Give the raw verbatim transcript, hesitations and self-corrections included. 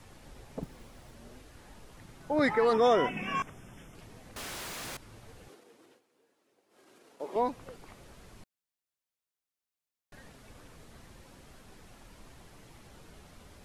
Uy, qué buen gol. Ojo.